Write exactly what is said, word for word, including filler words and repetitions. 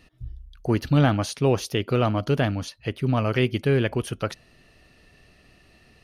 Kuid mõlemast loost jäi kõlama tõdemus, et Jumala riigi tööle kutsutakse